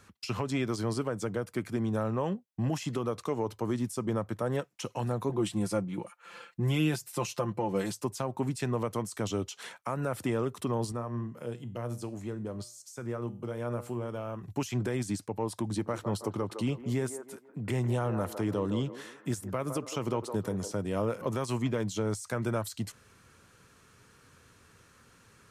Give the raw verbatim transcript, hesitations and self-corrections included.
przychodzi jej rozwiązywać zagadkę kryminalną, musi dodatkowo odpowiedzieć sobie na pytanie, czy ona kogoś nie zabiła. Nie jest to sztampowe, jest to całkowicie nowatorska rzecz. Anna Friel, którą znam i bardzo uwielbiam z serialu Briana Fullera Pushing Daisies po polsku, gdzie pachną stokrotki, jest genialna w tej roli. Jest bardzo przewrotny ten serial. Od razu widać, że skandynawski